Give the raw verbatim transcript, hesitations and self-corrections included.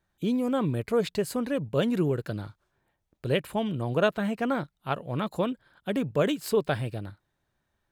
ᱤᱧ ᱚᱱᱟ metro station ᱨᱮ ᱵᱟᱹᱧ ᱨᱩᱣᱟᱹᱲ ᱠᱟᱱᱟ ᱾ ᱯᱞᱟᱴᱯᱷᱚᱨᱢ ᱱᱳᱝᱨᱟ ᱛᱟᱦᱮᱸ ᱠᱟᱱᱟ ᱟᱨ ᱚᱱᱟ ᱠᱷᱚᱱ ᱟᱹᱰᱤ ᱵᱟᱹᱲᱤᱡ ᱥᱚ ᱛᱟᱦᱮᱸ ᱠᱟᱱᱟ ᱾